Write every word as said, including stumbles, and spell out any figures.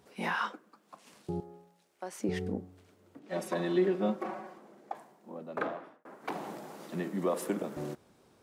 Ja. Was siehst du? Erst eine Leere oder danach eine Überfüllung.